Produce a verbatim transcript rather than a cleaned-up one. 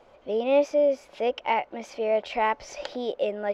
Venus's thick atmosphere traps heat in